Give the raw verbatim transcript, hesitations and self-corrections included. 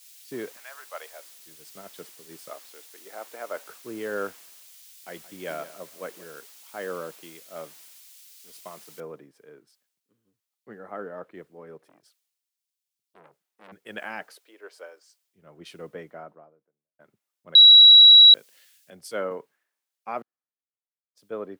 to, and everybody has to do this, not just police officers, but you have to have a clear idea of what your hierarchy of responsibilities is, mm-hmm. or your hierarchy of loyalties. In, in Acts, Peter says, you know, we should obey God rather than men when it. And so, obviously, responsibility